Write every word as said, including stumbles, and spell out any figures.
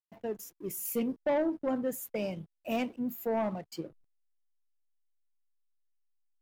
methods is simple to understand and informative.